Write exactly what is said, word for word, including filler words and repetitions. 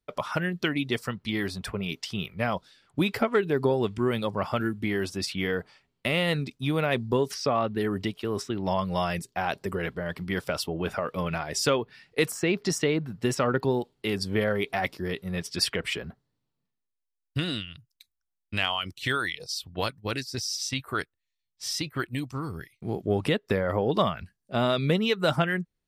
up one hundred thirty different beers in twenty eighteen. Now, we covered their goal of brewing over one hundred beers this year, and you and I both saw their ridiculously long lines at the Great American Beer Festival with our own eyes. So it's safe to say that this article is very accurate in its description. Hmm. Now I'm curious. What what is this secret secret new brewery? We'll, we'll get there. Hold on. Uh, many of the one hundred